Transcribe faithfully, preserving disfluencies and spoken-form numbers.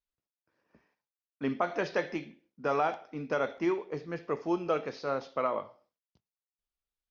L'impacte estètic de l'art interactiu és més profund del que s'esperava.